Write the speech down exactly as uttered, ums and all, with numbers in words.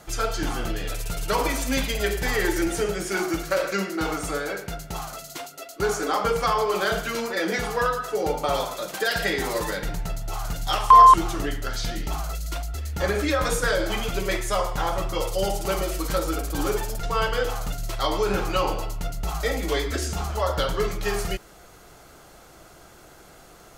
touches in there. Don't be sneaking your fears until this is that that dude never said. Listen, I've been following that dude and his work for about a decade already. I fucks with Tariq Nasheed. And if he ever said we need to make South Africa off limits because of the political climate, I would have known. Anyway, this is the part that really gets me.